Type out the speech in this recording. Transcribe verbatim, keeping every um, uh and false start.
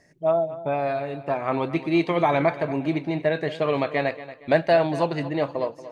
اه فانت هنوديك ليه تقعد على مكتب ونجيب اتنين تلاته يشتغلوا مكانك؟ ما انت مظبط الدنيا وخلاص.